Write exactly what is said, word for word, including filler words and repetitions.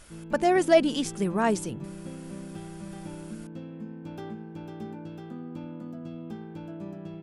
But there is Lady Eastleigh rising.